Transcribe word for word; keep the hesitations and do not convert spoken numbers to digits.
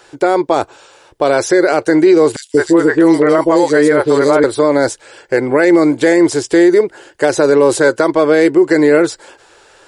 Tampa para ser atendidos después de que un relámpago cayera sobre varias personas en Raymond James Stadium, casa de los uh, Tampa Bay Buccaneers.